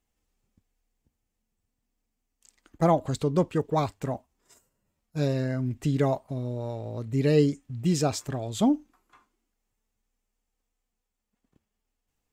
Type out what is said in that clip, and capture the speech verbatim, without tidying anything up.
Però questo doppio quattro è un tiro oh, direi disastroso.